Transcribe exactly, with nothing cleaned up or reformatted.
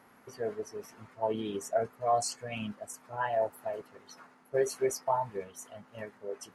Services employees are cross-trained as firefighters, first responders, and airport security.